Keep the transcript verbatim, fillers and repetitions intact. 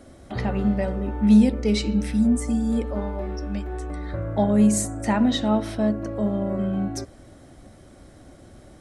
Kevin Wirt ist im Feinsein und mit uns zusammenarbeitet und